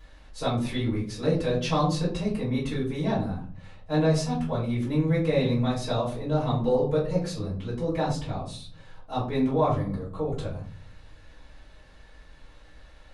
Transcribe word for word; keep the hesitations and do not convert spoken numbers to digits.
Some three weeks later, chance had taken me to Vienna, and I sat one evening regaling myself in a humble but excellent little Gasthaus up in the Warringer Quarter.